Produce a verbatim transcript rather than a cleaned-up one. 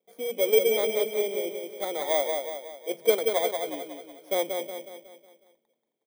See, but living on nothing is kind of hard. It's going to cost you something.